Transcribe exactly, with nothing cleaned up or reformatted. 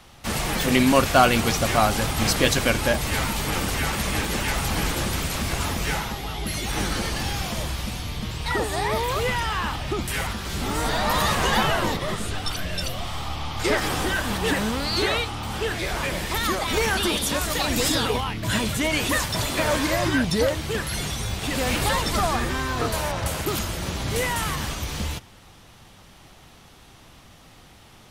Sono immortale in questa fase, mi spiace per te. Nailed it! I did it! Hell yeah, you did! Yeah!